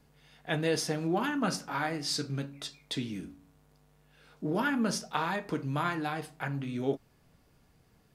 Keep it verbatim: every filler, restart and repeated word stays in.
And they're saying, why must I submit to you? Why must I put my life under your